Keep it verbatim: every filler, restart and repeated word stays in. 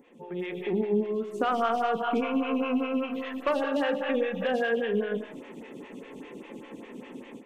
मूसा की पलक दर